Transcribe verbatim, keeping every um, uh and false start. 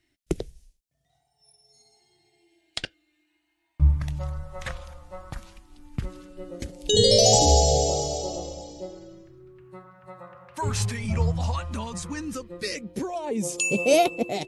First to eat all the hot dogs wins a big prize.